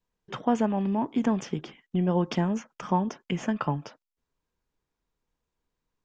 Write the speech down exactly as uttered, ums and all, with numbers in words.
Trois amendements identiques, numéros quinze, trente et cinquante.